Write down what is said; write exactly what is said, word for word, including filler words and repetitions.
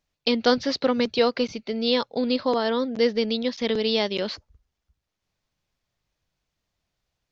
Entonces prometió que si tenía un hijo varón, desde niño serviría a Dios.